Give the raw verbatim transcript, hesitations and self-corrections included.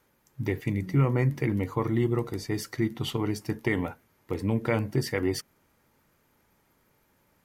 Definitivamente el mejor libro que se ha escrito sobre este tema, pues nunca antes se había escrito.